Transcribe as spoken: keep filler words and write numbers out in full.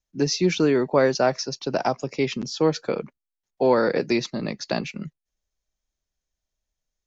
This usually requires access to the application's source code, or at least an extension.